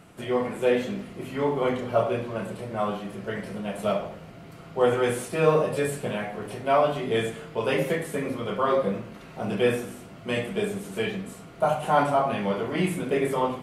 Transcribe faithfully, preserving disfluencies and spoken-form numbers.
the organization if you're going to help implement the technology to bring it to the next level. Where there is still a disconnect where technology is, well, they fix things when they're broken and the business make the business decisions. That can't happen anymore. The reason the biggest